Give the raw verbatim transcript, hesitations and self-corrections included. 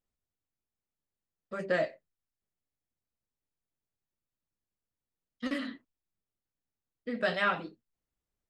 不对，日本料理。